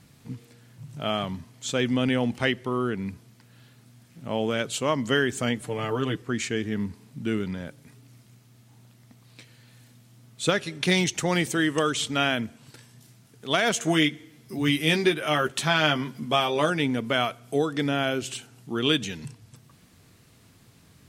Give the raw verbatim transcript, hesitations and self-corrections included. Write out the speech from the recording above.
um, saved money on paper and all that. So I'm very thankful, and I really appreciate him doing that. Second Kings twenty-three, verse nine. Last week, we ended our time by learning about organized religion.